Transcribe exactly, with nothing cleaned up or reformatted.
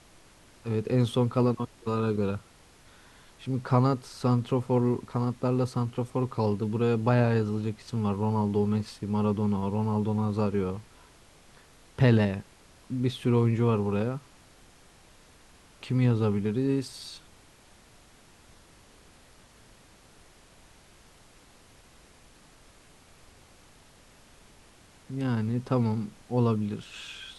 Evet, en son kalan oyunculara göre. Şimdi kanat santrofor kanatlarla santrofor kaldı. Buraya bayağı yazılacak isim var. Ronaldo, Messi, Maradona, Ronaldo Nazario, Pele. Bir sürü oyuncu var buraya. Kimi yazabiliriz? Yani tamam, olabilir.